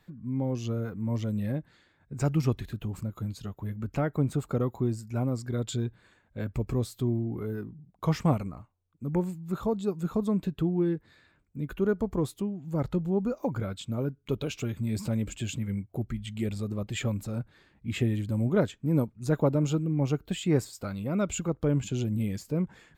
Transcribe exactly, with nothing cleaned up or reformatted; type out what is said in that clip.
Może, może nie. Za dużo tych tytułów na koniec roku. Jakby ta końcówka roku jest dla nas graczy po prostu koszmarna. No bo wychodzą, wychodzą tytuły, które po prostu warto byłoby ograć. No ale to też człowiek nie jest w stanie przecież, nie wiem, kupić gier za dwa tysiące i siedzieć w domu grać. Nie no, zakładam, że może ktoś jest w stanie. Ja na przykład powiem szczerze, nie jestem